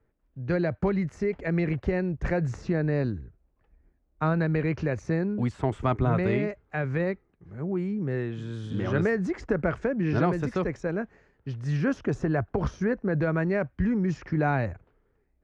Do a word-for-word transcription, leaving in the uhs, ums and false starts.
de la politique américaine traditionnelle en Amérique latine. Oui, ils se sont souvent plantés. Mais avec... Ben oui, mais j'ai jamais a... dit que c'était parfait, puis j'ai non, jamais non, dit que c'était excellent. Je dis juste que c'est la poursuite, mais de manière plus musculaire.